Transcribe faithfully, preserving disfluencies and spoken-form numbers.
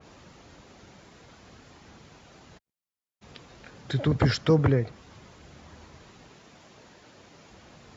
Ты тупишь что блядь?